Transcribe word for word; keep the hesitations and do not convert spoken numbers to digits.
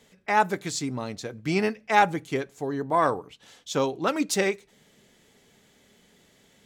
advocacy mindset, being an advocate for your borrowers. So let me take